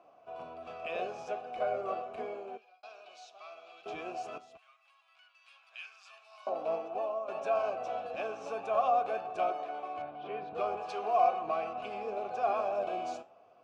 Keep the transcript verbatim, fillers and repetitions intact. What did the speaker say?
Is a cocoon is the is a dad, is a dog a duck? She's going to warm my ear, Dad, and